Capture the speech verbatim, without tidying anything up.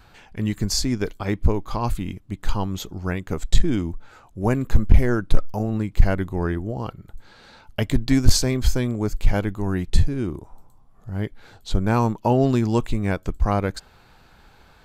And you can see that I P O Coffee becomes rank of two when compared to only category one. I could do the same thing with category two, right? So now I'm only looking at the products